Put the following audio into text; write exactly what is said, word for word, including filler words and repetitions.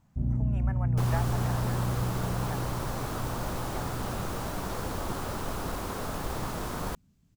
พรุ่งนี้มันวันหยุดราชการ